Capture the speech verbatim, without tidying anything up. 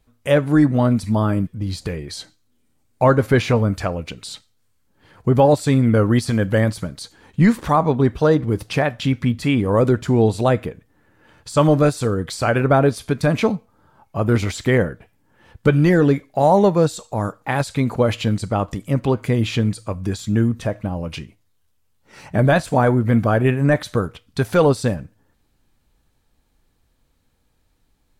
everyone's mind these days. Artificial intelligence. We've all seen the recent advancements. You've probably played with ChatGPT or other tools like it. Some of us are excited about its potential. Others are scared. But nearly all of us are asking questions about the implications of this new technology. And that's why we've invited an expert to fill us in.